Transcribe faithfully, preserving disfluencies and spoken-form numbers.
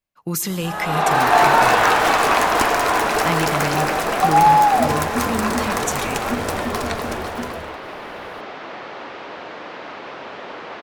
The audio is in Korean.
오슬레이크에 들어갔다. 알리바는 노랗고 흐린 팔자를